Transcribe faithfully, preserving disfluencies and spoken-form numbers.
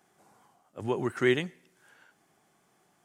of what we're creating.